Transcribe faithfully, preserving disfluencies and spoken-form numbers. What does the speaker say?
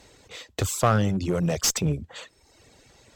to find your next team.